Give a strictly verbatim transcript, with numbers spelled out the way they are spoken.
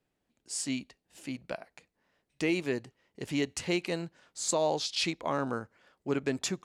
seat feedback. David, if he had taken Saul's cheap armor, would have been too